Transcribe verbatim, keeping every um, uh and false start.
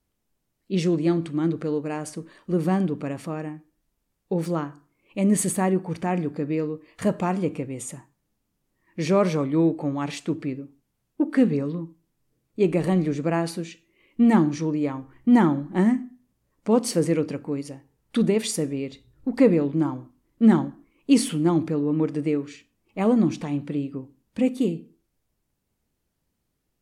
E Julião, tomando-o pelo braço, levando-o para fora: ouve lá, é necessário cortar-lhe o cabelo, rapar-lhe a cabeça. Jorge olhou-o com um ar estúpido. O cabelo? E agarrando-lhe os braços: não, Julião, não, hã? Pode-se fazer outra coisa. Tu deves saber. O cabelo não. Não, isso não, pelo amor de Deus. Ela não está em perigo. Para quê?